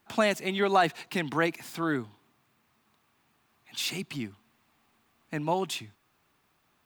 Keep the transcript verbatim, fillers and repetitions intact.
plants in your life can break through and shape you and mold you.